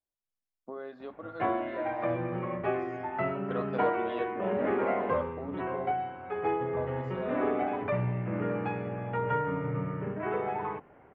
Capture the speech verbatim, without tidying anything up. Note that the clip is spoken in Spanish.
Pues yo preferiría, pues, creo que dormir, ¿no? En un lugar público, aunque sea